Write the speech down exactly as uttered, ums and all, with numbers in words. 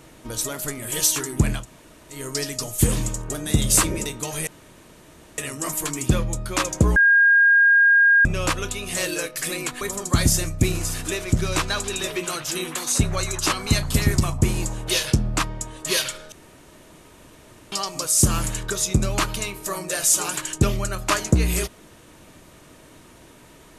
Best learn from your history. When I'm you really gon' feel me. When they ain't see me, they go ahead and run from me. Double cup, bro. Up, looking hella clean. Away from rice and beans. Living good, now we living our dreams. Don't see why you try me, I carry my beans. Yeah, yeah. Homicide, cause you know I came from that side. Don't wanna fight, you get hit.